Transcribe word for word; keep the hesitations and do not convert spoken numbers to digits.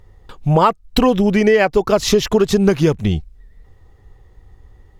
মাত্র দুদিনে এত কাজ শেষ করেছেন নাকি আপনি?